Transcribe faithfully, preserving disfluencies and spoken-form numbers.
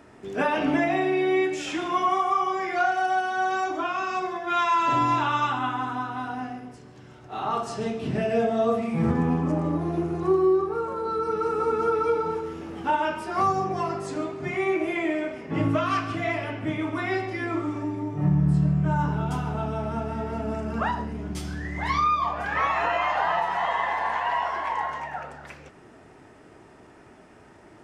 and make sure you're alright. I'll take care of you. I don't want to be here if I can't be with you tonight.